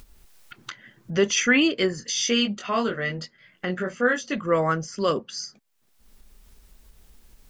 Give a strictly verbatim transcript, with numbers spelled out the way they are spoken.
The tree is shade tolerant and prefers to grow on slopes.